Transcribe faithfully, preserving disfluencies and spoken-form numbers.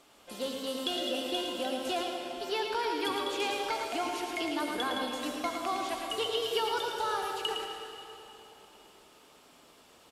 Е-е-е-е-е-е, я колючая, как ёжик, и на грабельки похожа.